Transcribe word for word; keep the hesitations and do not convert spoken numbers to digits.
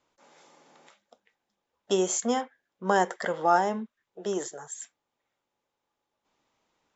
песня мы открываем бизнес